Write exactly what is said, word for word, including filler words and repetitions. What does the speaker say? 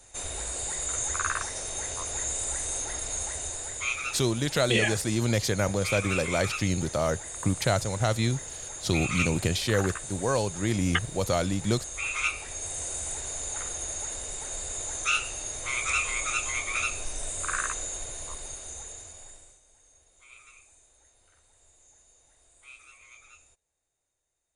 So literally, yeah. obviously, even next year now I'm going to start doing like live streams with our group chat and what have you. So, you know, we can share with the world really what our league looks.